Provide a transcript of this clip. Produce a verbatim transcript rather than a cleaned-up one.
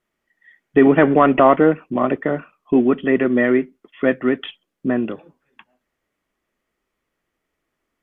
They would have one daughter, Monica, who would later marry Friedrich Mendel.